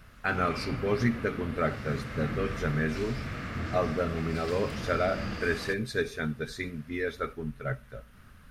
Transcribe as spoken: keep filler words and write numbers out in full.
En el supòsit de contractes de dotze mesos, el denominador serà tres-cents seixanta-cinc dies de contracte.